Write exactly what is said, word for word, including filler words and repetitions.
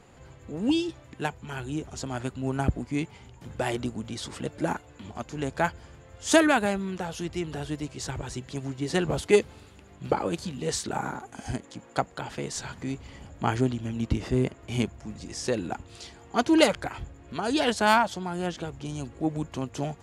Oui, la marié ensemble avec Mona pour que bail des goûts des soufflettes là. En tous les cas, seul bagage m'ta souhaité, m'ta souhaité que ça passe bien pour Gisèle parce que bah ouais qui laisse là qui cap café ça que Major lui-même il était fait pour Gisèle là. En tous les cas, mariage ça, son mariage qui a gagné un gros bout de tonton